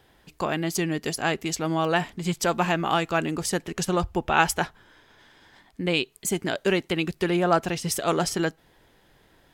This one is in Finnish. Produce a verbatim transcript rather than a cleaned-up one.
viikkoa ennen synnytystä äitiyslomalle, niin sitten se on vähemmän aikaa niin sieltä niin loppupäästä. Niin sitten ne yritti niin tyli jalat ristissä olla sillä,